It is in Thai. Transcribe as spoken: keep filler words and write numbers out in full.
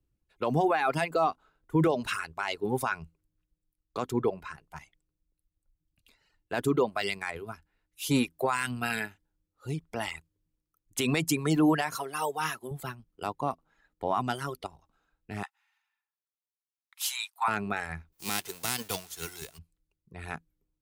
หลวงพ่อแววท่านก็ธุดงค์ผ่านไปคุณผู้ฟังก็ธุดงค์ผ่านไปแล้วธุดงค์ไปยังไงรู้ป่ะขี่กวางมาเฮ้ยแปลกจริงไม่จริงไม่รู้นะเขาเล่าว่าคุณผู้ฟังเราก็ผมเอามาเล่าต่อนะฮะขี่กวางมามาถึงบ้านดงเสือเหลืองนะฮะ